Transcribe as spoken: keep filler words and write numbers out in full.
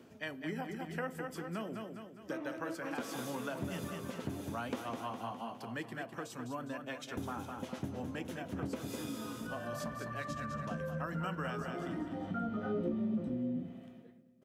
And we have to be careful to know that that person has some more left in them, right? Uh, uh, uh, uh, to making that person run that extra mile, or making that person do uh, something extra in their life. I remember as a